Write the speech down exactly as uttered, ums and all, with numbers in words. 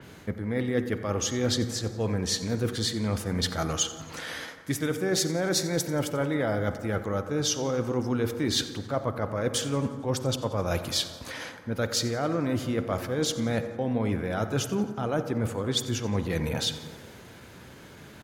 Επιμέλεια και παρουσίαση της επόμενης συνέντευξης είναι ο Θέμης Καλός. Τις τελευταίες ημέρες είναι στην Αυστραλία, αγαπητοί ακροατές, ο Ευρωβουλευτής του ΚΚΕ Κώστας Παπαδάκης. Μεταξύ άλλων έχει επαφές με ομοειδεάτες του, αλλά και με φορείς της ομογένειας.